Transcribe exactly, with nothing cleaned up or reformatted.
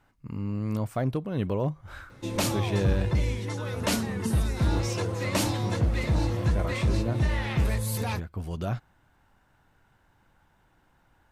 No fajn to úplně nebylo, protože nějaká rašelina, jako voda.